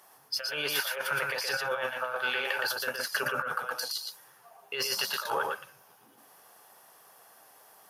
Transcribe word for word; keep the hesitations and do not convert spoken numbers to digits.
Sally is fired from the Gestapo and her late husband's criminal records is discovered.